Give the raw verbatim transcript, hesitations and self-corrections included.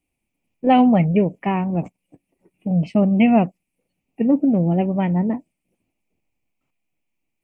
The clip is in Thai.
เราเหมือนอยู่กลางแบบฝูงชนที่แบบเป็นลูกคุณหนูอะไรประมาณนั้นอ่ะ